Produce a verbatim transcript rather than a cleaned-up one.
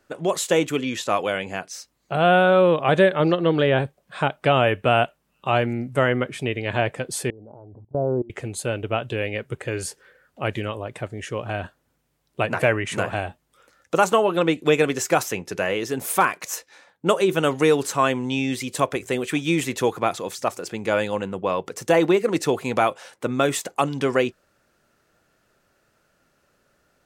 What stage will you start wearing hats? Oh, I don't. I'm not normally a hat guy, but I'm very much needing a haircut soon and very concerned about doing it because I do not like having short hair, like no, very short no. hair. But that's not what we're going to be. We're going to be discussing today. Is in fact not even a real-time newsy topic thing, which we usually talk about, sort of stuff that's been going on in the world. But today we're going to be talking about the most underrated.